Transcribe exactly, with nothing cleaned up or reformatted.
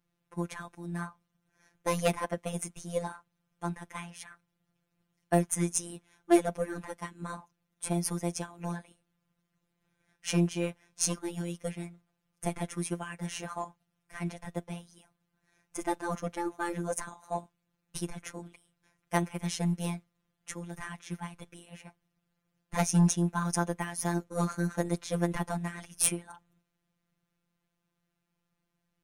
不吵不闹，半夜他把被子提了，帮他盖上，而自己为了不让他感冒，蜷缩在角落里，甚至喜欢有一个人在他出去玩的时候看着他的背影，在他到处沾花惹草后替他处理，感慨他身边除了他之外的别人。他心情暴躁的打算恶狠狠地质问他到哪里去了。